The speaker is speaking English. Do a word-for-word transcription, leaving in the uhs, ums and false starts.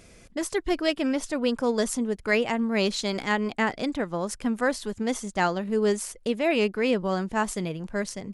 Mister Pickwick and Mister Winkle listened with great admiration and at intervals conversed with Missus Dowler, who was a very agreeable and fascinating person.